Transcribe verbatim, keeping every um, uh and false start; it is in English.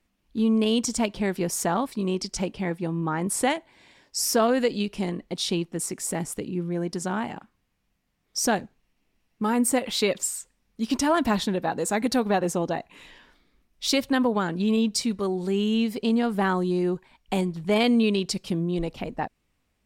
You need to take care of yourself. You need to take care of your mindset so that you can achieve the success that you really desire. So, mindset shifts. You can tell I'm passionate about this. I could talk about this all day. Shift number one, you need to believe in your value and then you need to communicate that.